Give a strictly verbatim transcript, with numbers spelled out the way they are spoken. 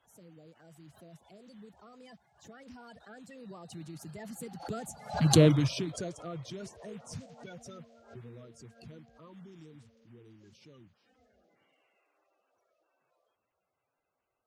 Same way as we first ended with Armia, trying hard and doing well to reduce the deficit, but again Besiktas are just a tick better, with the likes of Kemp and Williams winning the show.